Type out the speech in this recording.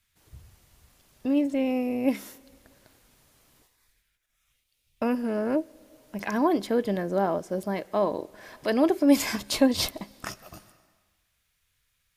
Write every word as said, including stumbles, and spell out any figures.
Amazing. Uh-huh. Like I want children as well, so it's like, oh, but in order for me to have children,